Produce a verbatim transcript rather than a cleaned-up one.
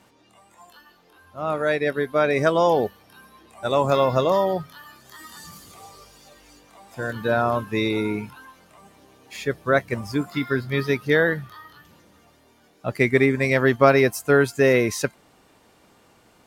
All right, everybody. Hello. Hello, hello, hello. Turn down the Shipwreck and Zookeepers music here. Okay, good evening, everybody. It's Thursday, September